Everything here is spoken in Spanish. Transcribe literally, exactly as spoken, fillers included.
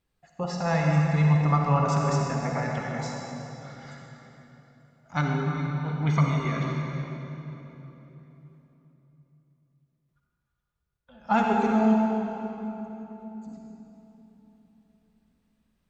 esposa y estuvimos tomando una cervecita acá dentro de casa. Algo muy familiar. Ay, ¿por qué no?